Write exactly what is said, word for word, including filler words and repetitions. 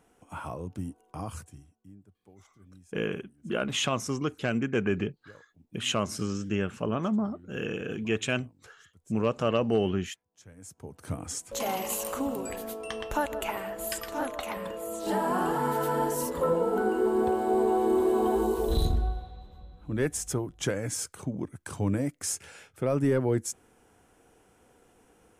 halb acht in der Post. E, yani şanssızlık kendi de dedi. E, şanssız diye falan ama e, geçen Murat Araboğlu işte. Jazz Podcast. Jazz Cool Podcast. Podcast. Jazz Cool. Und jetzt zu Jazz Cool Connex. Für all die, die jetzt